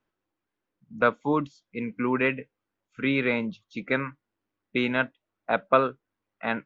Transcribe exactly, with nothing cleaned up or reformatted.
The foods included free-range chicken, peanut, apple, and